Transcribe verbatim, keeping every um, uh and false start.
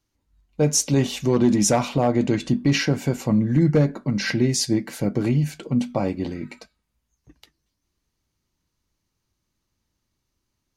Letztlich wurde die Sachlage durch die Bischöfe von Lübeck und Schleswig verbrieft und beigelegt.